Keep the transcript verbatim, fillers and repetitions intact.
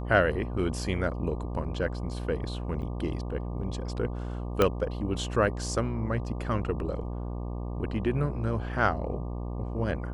Harry, who had seen that look upon Jackson's face when he gazed back at Winchester, felt that he would strike some mighty counterblow, but he did not know how or when.